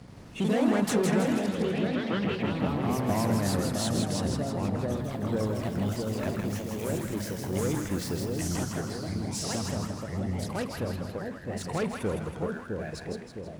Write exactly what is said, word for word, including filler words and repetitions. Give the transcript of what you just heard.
She then went to a It's quite filled with pork baskets.